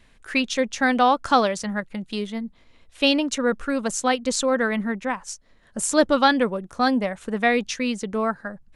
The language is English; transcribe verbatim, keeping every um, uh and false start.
Kreacher turned all colors in her confusion, feigning to reprove a slight disorder in her dress. A slip of underwood clung there, for the very trees adore her.